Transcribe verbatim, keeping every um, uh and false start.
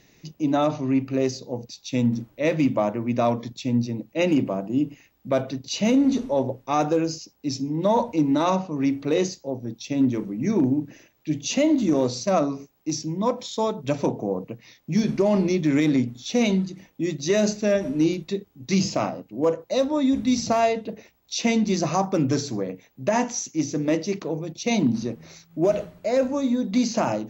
enough replace of to change everybody without changing anybody, but the change of others is not enough replace of the change of you. To change yourself is not so difficult. You don't need to really change. You just uh, need to decide. Whatever you decide, changes happen this way. That is the magic of a change. Whatever you decide,